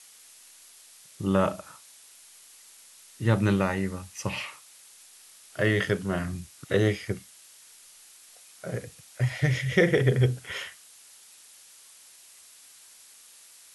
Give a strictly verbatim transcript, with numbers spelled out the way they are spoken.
لا. يا ابن اللعيبة صح. أي خدمة يا عم. أي خدمة.